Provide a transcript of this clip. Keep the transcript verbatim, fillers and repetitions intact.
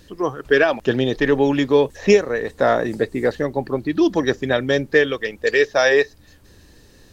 Nosotros esperamos que el Ministerio Público cierre esta investigación con prontitud, porque finalmente lo que interesa es